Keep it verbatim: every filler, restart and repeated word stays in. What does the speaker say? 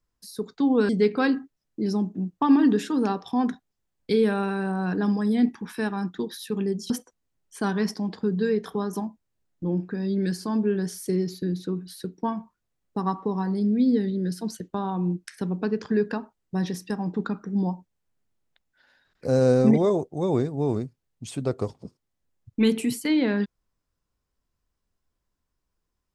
Surtout euh, d'école, ils ont pas mal de choses à apprendre et euh, la moyenne pour faire un tour sur les dix postes, ça reste entre deux et trois ans. Donc, euh, il me semble, c'est ce, ce, ce point par rapport à les nuits, euh, il me semble, c'est pas, ça va pas être le cas. Bah, j'espère en tout cas pour moi. Euh, Mais, ouais, ouais, ouais, ouais, ouais, je suis d'accord. mais tu sais, euh,